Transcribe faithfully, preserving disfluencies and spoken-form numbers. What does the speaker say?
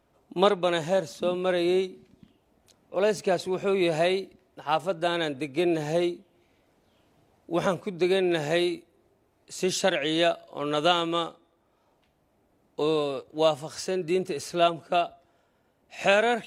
marbana heer soo marayay culayskaas wuxuu yahay xaafaddaanaan degannahay waxaan ku degannahay si sharciya oo nidaama oo waafaqsan diinta islaamka xeerar